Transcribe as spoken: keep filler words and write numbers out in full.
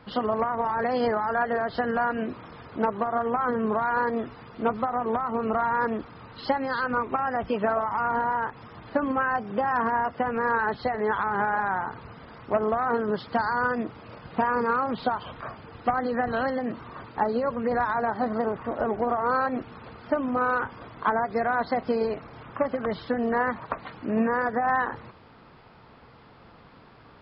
صلى الله عليه وعلى آله وسلم: نظر الله امرأ نظر الله امرأ سمع مقالتي فوعاها ثم أداها كما سمعها. والله المستعان. فأنا أنصح طالب العلم أن يقبل على حفظ القرآن ثم على دراسة كتب السنة. ماذا